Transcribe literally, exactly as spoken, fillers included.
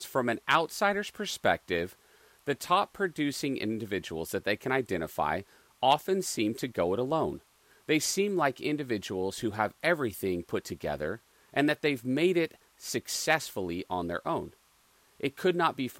from an outsider's perspective, the top producing individuals that they can identify often seem to go it alone. They seem like individuals who have everything put together and that they've made it successfully on their own. It could not be